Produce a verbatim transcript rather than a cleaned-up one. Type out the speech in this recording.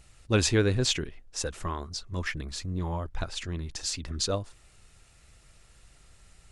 "Let us hear the history," said Franz, motioning Signor Pastrini to seat himself.